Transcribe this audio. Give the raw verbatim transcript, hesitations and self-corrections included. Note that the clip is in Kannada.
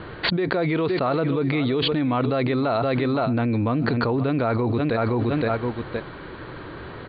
ಬೇಕಾಗಿರೋ ಸಾಲದ ಬಗ್ಗೆ ಯೋಚನೆ ಮಾಡಿದಾಗೆಲ್ಲ ಅದಾಗೆಲ್ಲ ನಂಗೆ ಮಂಕ್ ಕೌದಂಗೆ ಆಗೋಗುತ್ತೆ ಆಗೋಗುತ್ತೆ ಆಗೋಗುತ್ತೆ